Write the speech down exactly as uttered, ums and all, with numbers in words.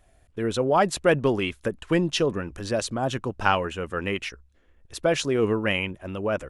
There is a widespread belief that twin children possess magical powers over nature, especially over rain and the weather.